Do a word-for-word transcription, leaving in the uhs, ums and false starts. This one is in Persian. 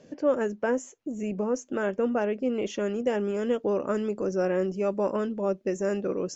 تو از بس زیباست مردم برای نشانی در میان قرآن میگذارند یا با آن باد بزن درست